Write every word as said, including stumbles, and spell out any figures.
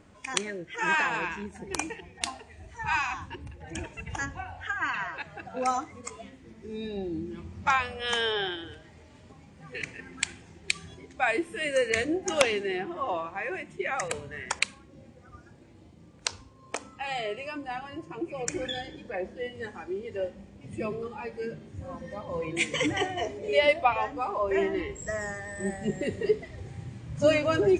也有辅导的基础。哈哈哈！我，嗯，棒啊！一百岁的人嘴呢，吼，还会跳舞呢。哎、欸，你敢知我们长寿村呢？一百岁呢，下面迄个香拢爱去包包予伊呢，你爱包包予伊呢。所以阮去。